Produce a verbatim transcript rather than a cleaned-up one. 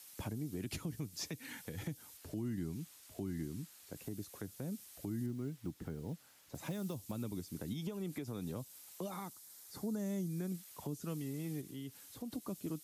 발음이 왜 이렇게 어려운지. 네, 볼륨, 볼륨. 자, 케이비에스 쿨 에프엠 볼륨을 높여요. 자, 사연 더 만나보겠습니다. 이경님께서는요. 으악! 손에 있는 거스름이 이 손톱깎이로